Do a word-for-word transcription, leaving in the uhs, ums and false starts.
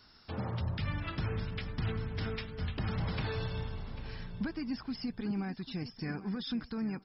В этой дискуссии принимает участие в Вашингтоне